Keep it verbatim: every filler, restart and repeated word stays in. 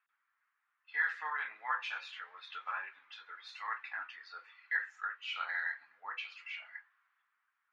Hereford and Worcester was divided into the restored counties of Herefordshire and Worcestershire.